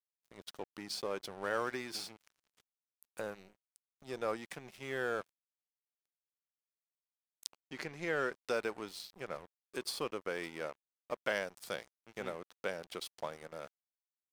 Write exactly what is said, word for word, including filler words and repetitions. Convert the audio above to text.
I think it's called B-Sides and Rarities. Mm-hmm. And, you know, you can hear, you can hear that it was, you know, it's sort of a, uh, a band thing. Mm-hmm. You know, it's a band just playing in a,